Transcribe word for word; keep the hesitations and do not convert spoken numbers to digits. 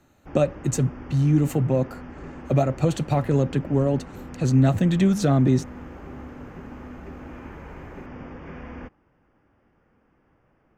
But it's a beautiful book about a post-apocalyptic world. It has nothing to do with zombies.